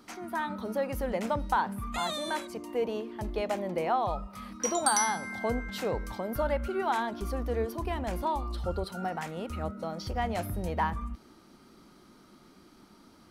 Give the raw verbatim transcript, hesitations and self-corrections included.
신상 건설기술 랜덤박스 마지막 집들이 함께 해봤는데요. 그동안 건축, 건설에 필요한 기술들을 소개하면서 저도 정말 많이 배웠던 시간이었습니다.